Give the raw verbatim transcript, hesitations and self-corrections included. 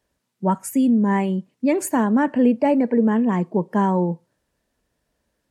วัคซีนใหม่ยังสามารถผลิตได้ในปริมาณหลายกว่าเก่า